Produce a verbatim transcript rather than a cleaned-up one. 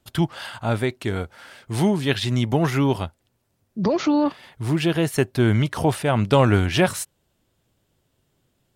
Tout avec euh, vous, Virginie. Bonjour. Bonjour. Vous gérez cette micro-ferme dans le Gers.